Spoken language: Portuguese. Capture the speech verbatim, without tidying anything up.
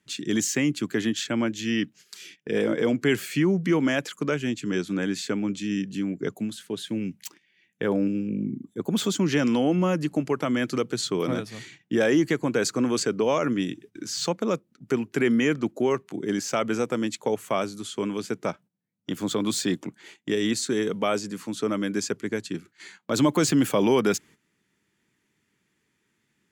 ele sente o que a gente chama de... É, é um perfil biométrico da gente mesmo, né? Eles chamam de, de um... É como se fosse um... É, um, é como se fosse um genoma de comportamento da pessoa, né? E aí, o que acontece? Quando você dorme, só pela, pelo tremer do corpo, ele sabe exatamente qual fase do sono você está, em função do ciclo. E é isso, é a base de funcionamento desse aplicativo. Mas uma coisa que você me falou... Dessa